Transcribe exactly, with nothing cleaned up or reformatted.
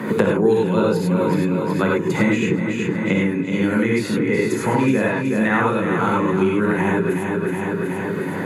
that the world was, you know, in, like the tension, and you know, it makes it's funny that now that I'm a believer and have been, have been, have been, have been.